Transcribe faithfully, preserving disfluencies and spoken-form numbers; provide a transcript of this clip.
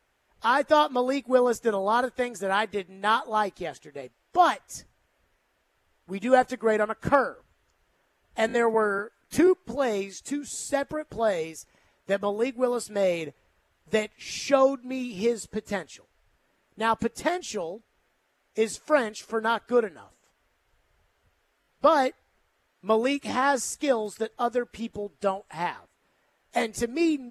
I thought Malik Willis did a lot of things that I did not like yesterday. But we do have to grade on a curve. And there were two plays, two separate plays that Malik Willis made that showed me his potential. Now, potential is French for not good enough. But Malik has skills that other people don't have. And to me,